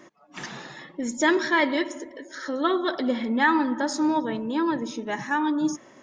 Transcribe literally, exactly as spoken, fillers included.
D tamxaleft, texleḍ lehna n tasmuḍi-nni d ccbaḥa n yisennanen.